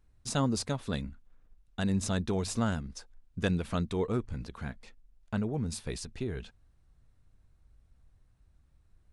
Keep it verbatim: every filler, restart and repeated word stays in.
Sound the scuffling. An inside door slammed. Then the front door opened a crack, and a woman's face appeared.